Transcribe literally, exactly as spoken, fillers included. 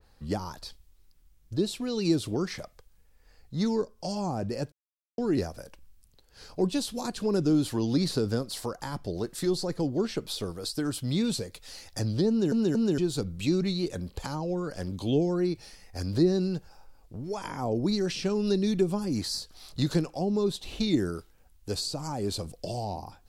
yacht. This really is worship. You are awed at the glory of it. Or just watch one of those release events for Apple. It feels like a worship service. There's music, and then there, there is a beauty and power and glory, and then, wow, we are shown the new device. You can almost hear the sighs of awe